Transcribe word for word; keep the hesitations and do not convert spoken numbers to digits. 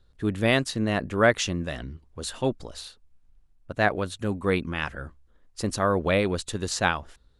To advance in that direction, then, was hopeless. But that was no great matter, since our way was to the south,